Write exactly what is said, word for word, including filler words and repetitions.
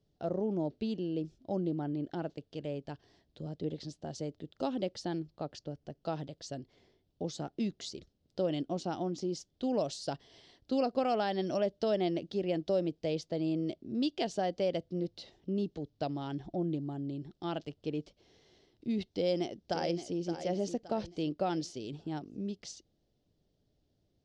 runopilli Onnimannin artikkeleita tuhatyhdeksänsataaseitsemänkymmentäkahdeksan kaksituhattakahdeksan osa yksi. Toinen osa on siis tulossa. Tuula Korolainen, olet toinen kirjan toimittajista, niin mikä sai teidät nyt niputtamaan Onnimannin artikkelit yhteen tai siis itse asiassa kahtiin kansiin ja miksi